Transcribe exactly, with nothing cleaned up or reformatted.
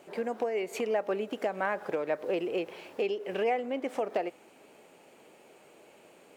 Que uno puede decir la política macro, la, el, el, el realmente fortalecer.